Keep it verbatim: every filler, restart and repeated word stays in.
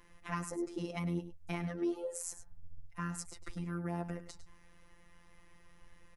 "Hasn't he any enemies?" asked Peter Rabbit.